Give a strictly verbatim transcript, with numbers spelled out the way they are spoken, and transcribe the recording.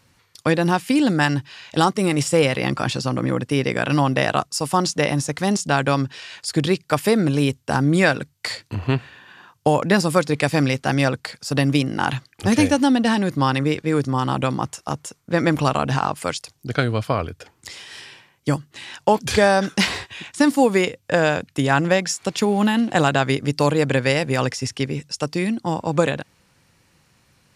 Och i den här filmen, eller antingen i serien kanske som de gjorde tidigare, någondera, så fanns det en sekvens där de skulle dricka fem liter mjölk. Mm-hmm. Och den som först dricker fem liter mjölk, så den vinner. Okay. Jag tänkte att nej, men det här är en utmaning, vi, vi utmanar dem att, att vem, vem klarar det här först? Det kan ju vara farligt. Ja, och äh, sen får vi äh, till järnvägsstationen, eller där vi, vid torget bredvid, vid Aleksiskivi-statyn och, och började.